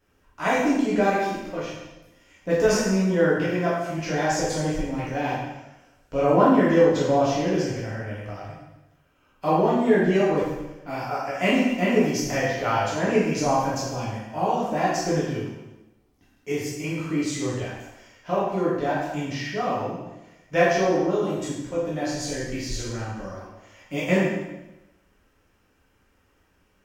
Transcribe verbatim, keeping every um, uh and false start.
I think you got to keep pushing. That doesn't mean you're giving up future assets or anything like that. But a one-year deal with Jabaal Sheard isn't going to hurt anybody. A one-year deal with uh, any any of these edge guys or any of these offensive linemen, all of that's going to do is increase your depth. Help your depth and show that you're willing to put the necessary pieces around Burrow. And, and